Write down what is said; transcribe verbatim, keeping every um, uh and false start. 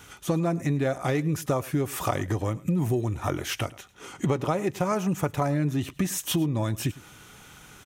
sondern in der eigens dafür freigeräumten Wohnhalle statt. Über drei Etagen verteilen sich bis zu neunzig